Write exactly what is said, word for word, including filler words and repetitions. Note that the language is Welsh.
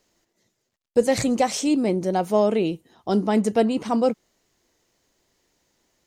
Byddech chi'n gallu mynd yna fory, ond mae'n dibynnu pa mor